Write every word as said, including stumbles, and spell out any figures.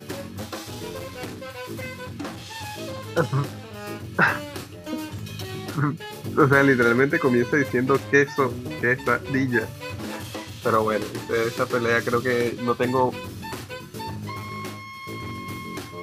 O sea, literalmente comienza diciendo queso, quesadilla. Pero bueno, esta pelea creo que no tengo